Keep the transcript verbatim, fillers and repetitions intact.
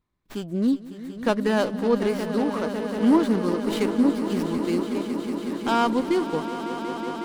И дни, когда бодрость духа можно было почерпнуть из бутылки, а бутылку